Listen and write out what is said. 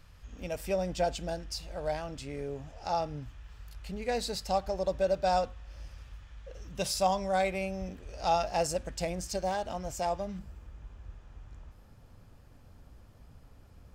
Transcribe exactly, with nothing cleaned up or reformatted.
you know, feeling judgment around you. Um, can you guys just talk a little bit about the songwriting uh, as it pertains to that on this album?